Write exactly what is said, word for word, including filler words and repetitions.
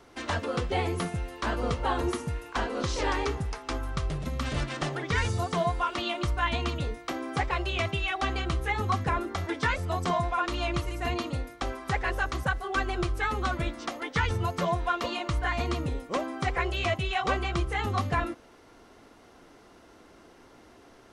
I will dance, I will bounce, I will shine. Rejoice not over me and Mister Enemy. Take and dear dear when they meet and go come. Rejoice not over me and Missus Enemy. Take and suffer suffer when they meet and go rich. Rejoice not over me and Mister Enemy. Take and dear dear when they meet and go come.